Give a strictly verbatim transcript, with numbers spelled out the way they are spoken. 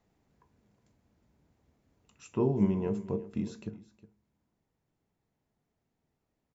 что у меня в подписке